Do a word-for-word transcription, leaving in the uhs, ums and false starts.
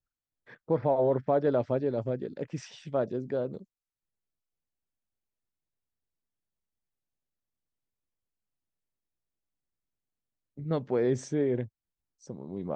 Por favor, fállala, fállala, fállala, que si fallas gano. No puede ser. Somos muy malos.